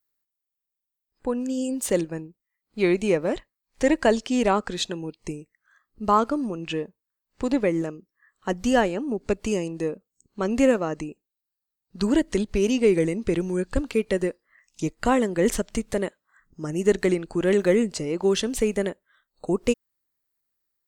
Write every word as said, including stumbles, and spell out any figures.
பொன்னியின் செல்வன் எழுதியவர் திரு கல்கி ரா கிருஷ்ணமூர்த்தி. பாகம் ஒன்று. புதுவெள்ளம். அத்தியாயம் முப்பத்தி ஐந்து. மந்திரவாதி. தூரத்தில் பேரிகைகளின் பெருமுழக்கம் கேட்டது. எக்காளங்கள் சப்தித்தன. மனிதர்களின் குரல்கள் ஜெயகோஷம் செய்தன. கோட்டை